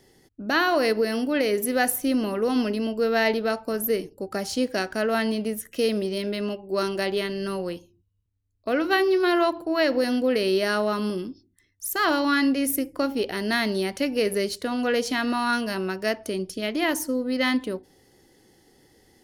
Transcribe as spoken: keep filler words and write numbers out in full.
Baaweebwa engule ezibasiima olw'omulimu gwe baali bakoze ku kakiiko akalwanirizi k'emirembe mu ggwanga lya Norway. Oluvannyuma lw'okuweebwa engule ey'awamu, Ssaabawandiisi Kofi Annan yategeeza ekitongole ky'amawanga amagatte nti yali asuubira nti